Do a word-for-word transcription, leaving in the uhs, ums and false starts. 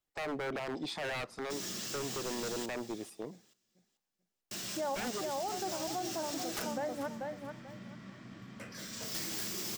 Ben böyle hani iş hayatının ön dönümlerinden birisiyim. Ya, ya orada kapan tarafı. Ben ben ben